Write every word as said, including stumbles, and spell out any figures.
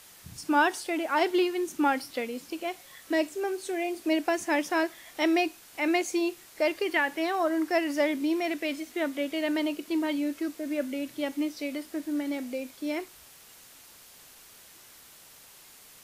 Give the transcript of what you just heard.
Smart study, I believe in smart studies, ठीक है। Maximum students मेरे पास हर साल M A M S C करके जाते हैं और उनका रिज़ल्ट भी मेरे पेजेस पे अपडेटेड है। मैंने कितनी बार यूट्यूब पे भी अपडेट किया, अपने स्टेटस पे भी मैंने अपडेट किया है।